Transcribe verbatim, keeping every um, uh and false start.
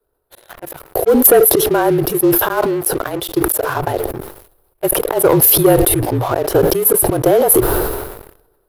einfach grundsätzlich mal mit diesen Farben zum Einstieg zu arbeiten. Es geht also um vier Typen heute. Dieses Modell, das ich